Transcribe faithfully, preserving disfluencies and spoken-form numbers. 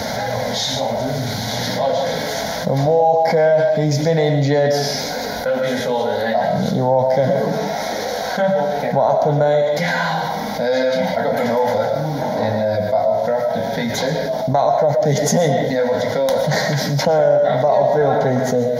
And Walker, he's been injured. Don't be the shoulders, eh? You Walker. What happened, mate? Um, I got run over in uh, Battlecraft P T. Battlecraft P T? Yeah, what do you call it? uh, Battlefield P T.